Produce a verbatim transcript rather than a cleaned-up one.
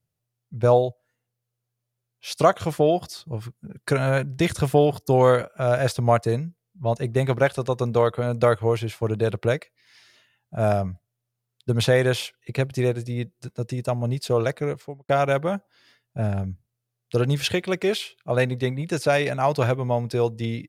wel strak gevolgd, of uh, dicht gevolgd door uh, Aston Martin. Want ik denk oprecht dat dat een dark, uh, dark horse is voor de derde plek. Um, de Mercedes, ik heb het idee dat die, dat die het allemaal niet zo lekker voor elkaar hebben. Um, dat het niet verschrikkelijk is. Alleen ik denk niet dat zij een auto hebben momenteel die